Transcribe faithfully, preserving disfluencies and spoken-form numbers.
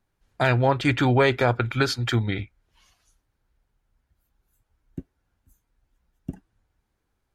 I want you to wake up and listen to me.